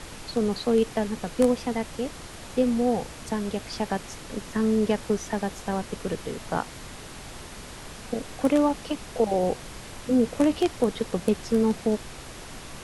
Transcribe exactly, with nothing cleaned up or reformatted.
そのそういったなんか描写だけでも残虐さが残虐さが伝わってくるというか、これは結構、うん、これ結構ちょっと別の方